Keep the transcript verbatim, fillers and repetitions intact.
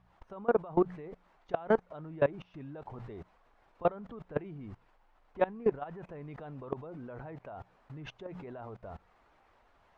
समरबाहूचे चारच अनुयायी शिल्लक होते, परंतु तरीही त्यांनी राजसैनिकांबरोबर लढायचा निश्चय केला होता.